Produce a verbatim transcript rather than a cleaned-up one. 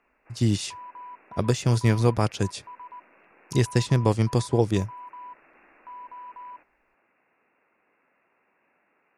dziś, aby się z nią zobaczyć. Jesteśmy bowiem posłowie.